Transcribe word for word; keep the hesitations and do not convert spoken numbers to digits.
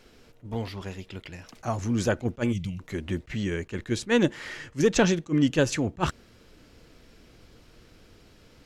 Bonjour Éric Leclerc. Alors vous nous accompagnez donc depuis quelques semaines. Vous êtes chargé de communication au parc